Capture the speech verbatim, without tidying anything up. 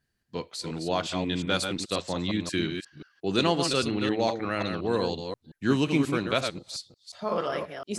books and watching investment stuff on YouTube. Well, then all of a sudden, when you're walking around in the world, you're looking for investments. Totally. You